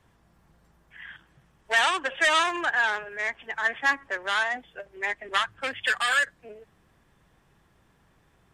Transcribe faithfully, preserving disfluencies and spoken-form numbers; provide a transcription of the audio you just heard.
Well, the film, um, American Artifact, The Rise of American Rock Poster Art, is